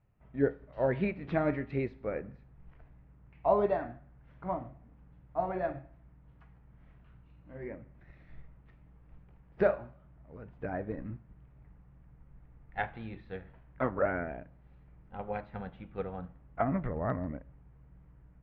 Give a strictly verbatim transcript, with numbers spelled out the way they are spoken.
your or heat to challenge your taste buds. All the way down. Come on. All the way down. There we go. So, let's dive in. After you, sir. Alright. I'll watch how much you put on. I'm going to put a lot on it.